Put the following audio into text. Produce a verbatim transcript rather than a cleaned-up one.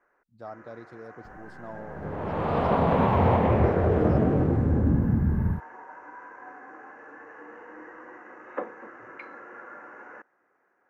जानकारी चाहिए, कुछ पूछना हो।